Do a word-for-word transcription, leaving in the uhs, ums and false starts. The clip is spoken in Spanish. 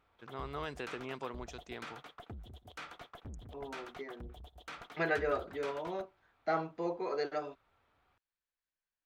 No, no me entretenía por mucho tiempo. Oh, entiendo. Bueno, yo, yo tampoco de los